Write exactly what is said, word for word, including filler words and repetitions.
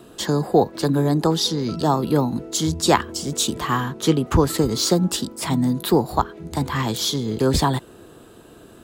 车祸，整个人都是要用支架支起他支离破碎的身体才能作画，但他还是留下了